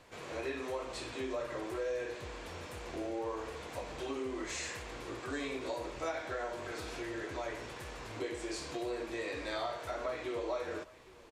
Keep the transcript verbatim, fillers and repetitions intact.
I didn't want to do like a red or a bluish or green on the background because I figure it might make this blend in. Now I, I might do a lighter